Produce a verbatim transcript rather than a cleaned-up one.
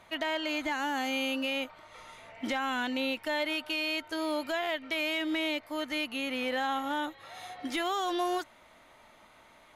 डल जाएंगे, जाने करके तू गड्ढे में खुद गिर रहा जो मुँह